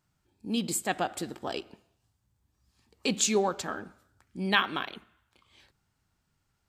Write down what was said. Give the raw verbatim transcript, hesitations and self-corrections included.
need to step up to the plate. It's your turn, not mine.